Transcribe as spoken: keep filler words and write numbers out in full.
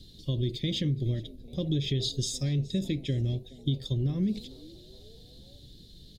Publication Board publishes the scientific journal Economic